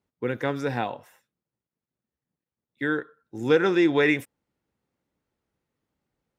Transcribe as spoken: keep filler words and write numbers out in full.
when it comes to health. You're literally waiting for